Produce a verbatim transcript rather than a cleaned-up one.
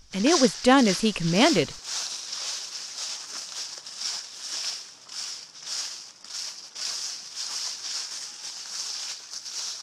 and it was done as he commanded.